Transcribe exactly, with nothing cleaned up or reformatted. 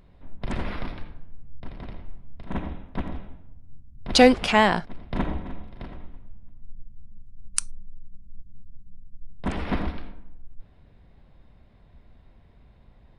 Don't care.